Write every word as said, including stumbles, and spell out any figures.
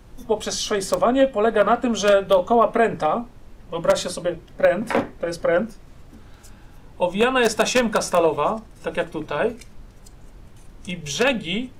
poprzez trace'owanie polega na tym, że dookoła pręta, wyobraźcie sobie pręt, to jest pręt, owijana jest tasiemka stalowa, tak jak tutaj, i brzegi